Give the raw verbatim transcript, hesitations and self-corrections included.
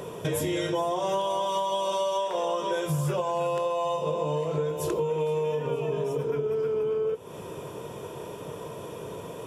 یتیمان زار تو